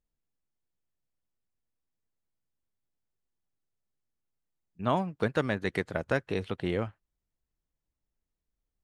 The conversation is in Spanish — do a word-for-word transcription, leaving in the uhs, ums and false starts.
No, cuéntame de qué trata, qué es lo que lleva.